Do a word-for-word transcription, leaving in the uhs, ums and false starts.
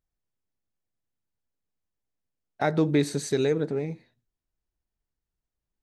A do berço, você lembra também?